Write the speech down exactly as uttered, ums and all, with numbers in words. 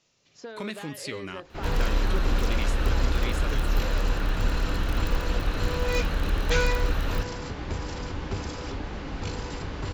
Come funziona dal tuo punto di vista, dal punto di vista del